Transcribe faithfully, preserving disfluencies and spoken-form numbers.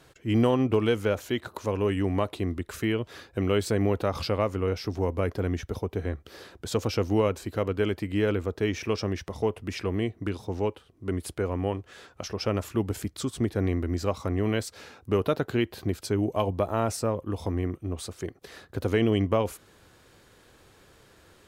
ינון, דולב ואפיק כבר לא יהיו מקים בכפיר, הם לא יסיימו את ההכשרה ולא ישובו הביתה למשפחותיהם. בסוף השבוע הדפיקה בדלת הגיעה לבתי שלוש המשפחות בשלומי, ברחובות, במצפה רמון. השלושה נפלו בפיצוץ מטענים במזרח ח'אן יונס. באותה תקרית נפצעו ארבעה עשר לוחמים נוספים. כתבנו ענבר